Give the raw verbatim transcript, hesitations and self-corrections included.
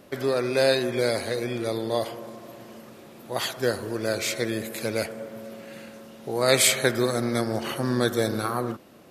أشهد أن لا إله إلا الله وحده لا شريك له وأشهد أن محمدًا عبده